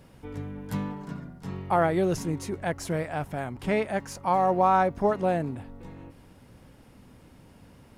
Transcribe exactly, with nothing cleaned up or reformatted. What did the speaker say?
All right, you're listening to X-Ray F M, K X R Y Portland.